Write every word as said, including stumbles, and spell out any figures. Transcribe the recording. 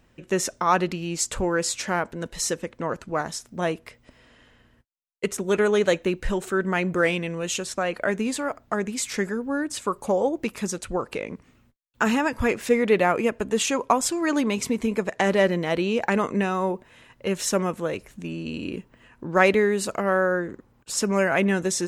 this oddities tourist trap in the Pacific Northwest. Like, it's literally like they pilfered my brain and was just like, are these are, are these trigger words for Cole? Because it's working. I haven't quite figured it out yet, but this show also really makes me think of Ed, Edd and Eddy. I don't know if some of like the writers are similar. I know this is